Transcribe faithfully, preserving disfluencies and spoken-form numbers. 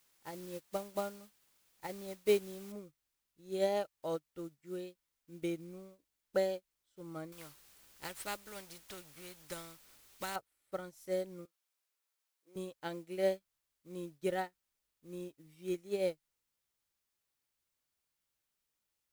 Aniye-kpan-kpanu, aniye-benimu, yẹ, ọtọjọe, mbẹnu, kpẹ, somaniyọ. Alpha blonde tọjọe dans kpa français nu, ni anglais, ni gira, ni vielliere.